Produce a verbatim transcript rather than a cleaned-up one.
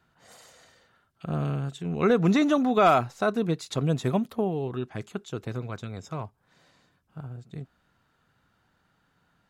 어, 지금 원래 문재인 정부가 사드 배치 전면 재검토를 밝혔죠. 대선 과정에서. 아,